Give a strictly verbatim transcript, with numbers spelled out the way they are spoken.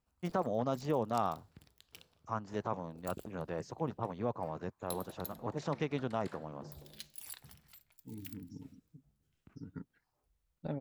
多分同じような感じで多分やってるので、そこに多分違和感は絶対私はな、私の経験上ないと思います。うんうんうん、なん